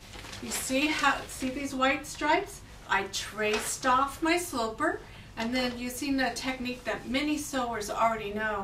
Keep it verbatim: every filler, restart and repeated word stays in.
You see how, see these white stripes? I traced off my sloper, and then using a technique that many sewers already know,